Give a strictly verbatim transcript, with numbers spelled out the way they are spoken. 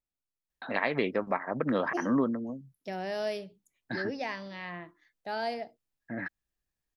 Gái về cho bà bất ngờ hẳn luôn đúng không? Trời ơi, dữ dằn à. Trời,